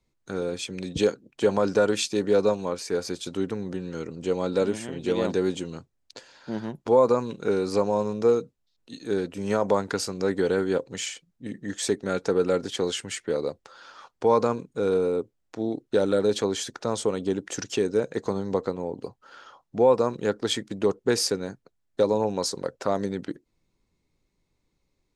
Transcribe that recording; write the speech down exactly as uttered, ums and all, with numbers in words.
Ee, şimdi Ce- Cemal Derviş diye bir adam var, siyasetçi, duydun mu bilmiyorum. Cemal Hı Derviş mi, hı, Cemal biliyorum. Deveci mi? Hı hı. Bu adam e, zamanında e, Dünya Bankası'nda görev yapmış, y- yüksek mertebelerde çalışmış bir adam. Bu adam e, bu yerlerde çalıştıktan sonra gelip Türkiye'de ekonomi bakanı oldu. Bu adam yaklaşık bir dört beş sene, yalan olmasın bak, tahmini bir